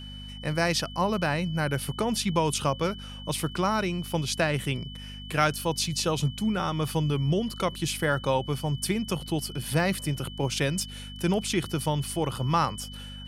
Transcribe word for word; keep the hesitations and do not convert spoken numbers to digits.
en wijzen allebei naar de vakantieboodschappen als verklaring van de stijging. Kruidvat ziet zelfs een toename van de mondkapjesverkopen van twintig tot vijfentwintig procent ten opzichte van vorige maand.